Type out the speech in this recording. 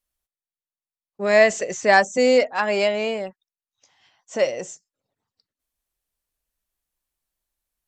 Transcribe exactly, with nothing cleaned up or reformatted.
Ouais, c'est c'est assez arriéré. C'est